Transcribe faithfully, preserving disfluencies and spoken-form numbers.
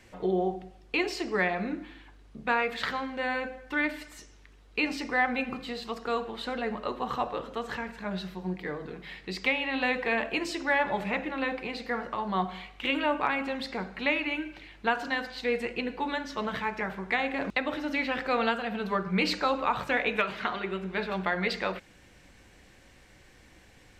op Instagram bij verschillende thrift Instagram winkeltjes wat kopen of zo. Dat lijkt me ook wel grappig. Dat ga ik trouwens de volgende keer wel doen. Dus ken je een leuke Instagram of heb je een leuke Instagram met allemaal kringloop items qua kleding? Laat het net eventjes weten in de comments, want dan ga ik daarvoor kijken. En mocht je tot hier zijn gekomen, laat dan even het woord miskoop achter. Ik dacht namelijk dat ik best wel een paar miskoop.